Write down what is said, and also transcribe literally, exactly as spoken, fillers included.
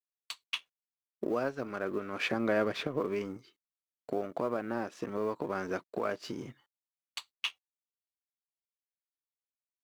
Waaza Marago noshangayo abashaho baingi kwonka abanaasi nibo bakubanza kukwakira.